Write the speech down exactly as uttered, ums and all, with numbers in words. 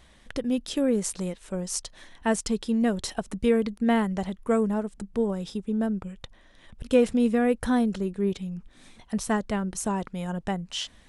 looked at me curiously at first, as taking note of the bearded man that had grown out of the boy he remembered, but gave me very kindly greeting, and sat down beside me on a bench.